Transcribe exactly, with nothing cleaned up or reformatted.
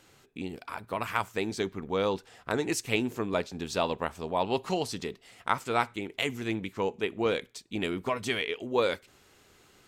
you know, I gotta have things open world. I think this came from Legend of Zelda Breath of the Wild. Well, of course it did. After that game, everything became, it worked. You know, we've got to do it, it'll work.